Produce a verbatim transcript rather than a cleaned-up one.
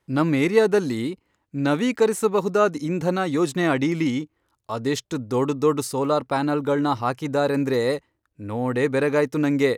ನಮ್ ಏರಿಯಾದಲ್ಲಿ ನವೀಕರಿಸಬಹುದಾದ್ ಇಂಧನ ಯೋಜ್ನೆ ಅಡಿಲಿ ಅದೆಷ್ಟ್ ದೊಡ್ ದೊಡ್ ಸೋಲಾರ್ ಪ್ಯಾನಲ್ಗಳ್ನ ಹಾಕಿದಾರೇಂದ್ರೆ ನೋಡೇ ಬೆರಗಾಯ್ತು ನಂಗೆ.